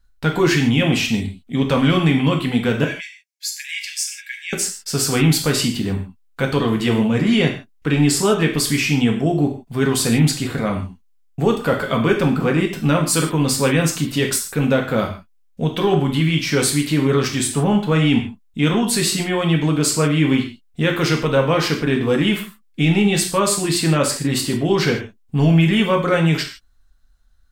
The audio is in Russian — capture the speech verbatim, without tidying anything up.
такой же немощный и утомленный многими годами, встретился, наконец, со своим Спасителем, которого Дева Мария принесла для посвящения Богу в Иерусалимский храм. Вот как об этом говорит нам церковнославянский текст Кандака. «Утробу девичью осветивый Рождеством Твоим, и руцы Симеоне благословивый, якоже подобаше предварив, и ныне спаслыси нас, Христе Боже, но умири в обраних